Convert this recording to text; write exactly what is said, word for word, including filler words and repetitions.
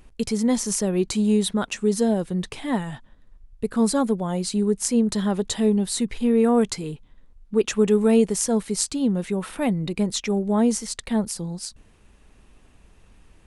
it is necessary to use much reserve and care, because otherwise you would seem to have a tone of superiority, which would array the self-esteem of your friend against your wisest counsels.